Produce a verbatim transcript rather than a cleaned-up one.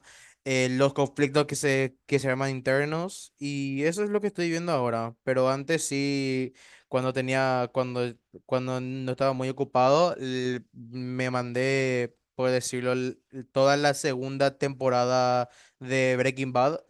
eh, los conflictos que se, que se arman internos y eso es lo que estoy viendo ahora. Pero antes sí, cuando tenía, cuando, cuando no estaba muy ocupado, l- me mandé, por decirlo, l- toda la segunda temporada de Breaking Bad